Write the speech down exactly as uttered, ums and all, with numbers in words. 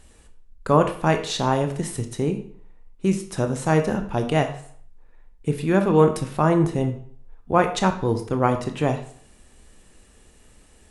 God fights shy of the city. He's t'other side up, I guess. If you ever want to find him, Whitechapel's the right address.